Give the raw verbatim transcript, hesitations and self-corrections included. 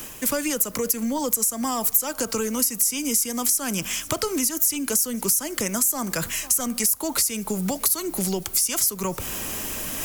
В овец, а против молодца сама овца, которая носит сеня, сено в сани. Потом везет Сенька Соньку с Санькой на санках. Санки скок, Сеньку в бок, Соньку в лоб, все в сугроб.